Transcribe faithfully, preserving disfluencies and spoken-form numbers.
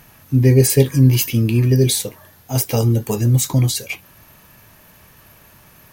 Debe ser indistinguible del Sol, hasta donde podemos conocer.